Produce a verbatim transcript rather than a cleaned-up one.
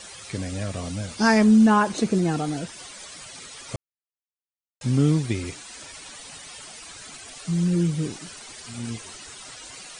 chickening out on this. I am not chickening out on this. Movie. Movie. Movie.